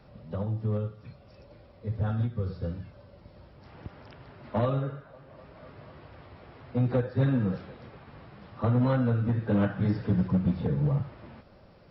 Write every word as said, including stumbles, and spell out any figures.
down to earth, a family person, और इनका जन्म हनुमान मंदिर कनाट प्लेस के बिल्कुल पीछे हुआ।